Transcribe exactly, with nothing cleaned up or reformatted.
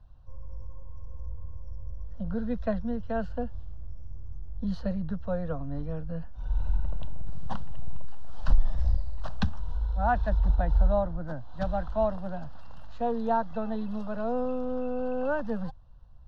گرگ کشمیر که هسته این سری دو پایی راه میگرده هر کس که پیسدار بوده جبرکار بوده شب یک دانه ایمو بره